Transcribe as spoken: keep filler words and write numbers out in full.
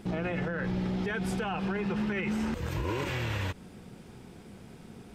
And it hurt. Dead stop, right in the face.